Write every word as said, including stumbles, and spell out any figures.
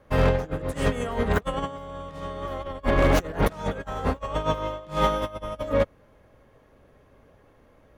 t'aimer encore, j'ai la